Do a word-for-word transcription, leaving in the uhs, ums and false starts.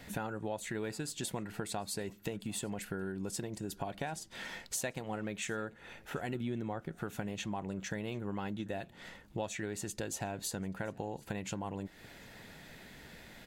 founder of Wall Street Oasis. Just wanted to first off say thank you so much for listening to this podcast. Second, wanted to make sure for any of you in the market for financial modeling training, remind you that Wall Street Oasis does have some incredible financial modeling